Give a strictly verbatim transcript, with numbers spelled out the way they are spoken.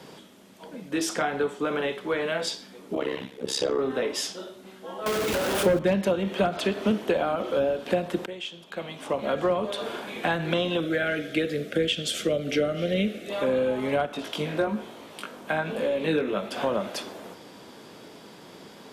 this kind of laminate veiners within several days. For dental implant treatment, there are uh, plenty of patients coming from abroad, and mainly we are getting patients from Germany, uh, United Kingdom, and uh, Netherlands, Holland.